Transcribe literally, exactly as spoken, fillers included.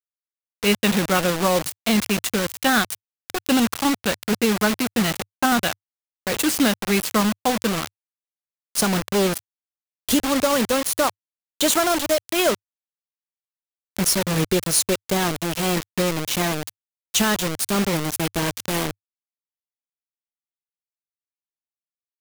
Beth and her brother Rob's anti-tour stance put them in conflict with their rugby fanatic father. Rachel Smith reads from Hold the Line. Someone calls, "Keep on going, don't stop. Just run onto that field." And suddenly Beth is swept down, her hands firm and Sharon, charging and stumbling as they dart down.